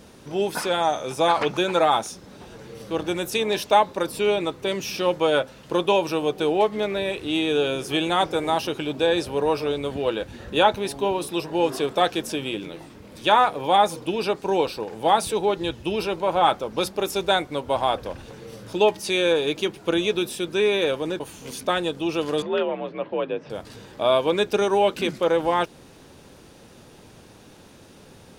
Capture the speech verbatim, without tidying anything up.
Відбувся за один раз. Координаційний штаб працює над тим, щоб продовжувати обміни і звільняти наших людей з ворожої неволі. Як військовослужбовців, так і цивільних. Я вас дуже прошу, вас сьогодні дуже багато, безпрецедентно багато. Хлопці, які приїдуть сюди, вони в стані дуже вразливому знаходяться. Вони три роки переважно